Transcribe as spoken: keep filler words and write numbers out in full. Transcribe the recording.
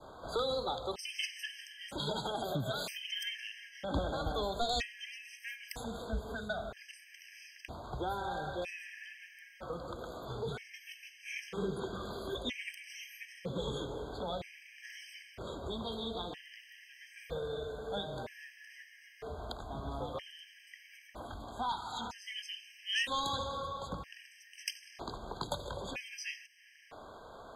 そういうことだ。ちゃんとお互い接戦だ。じゃあ、じゃあ。ちょっと待って。全体でいいかな。はい。さあ、